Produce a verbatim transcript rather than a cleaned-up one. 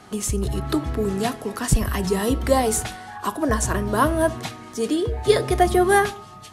di sini itu punya kulkas yang ajaib guys. Aku penasaran banget. Jadi yuk kita coba.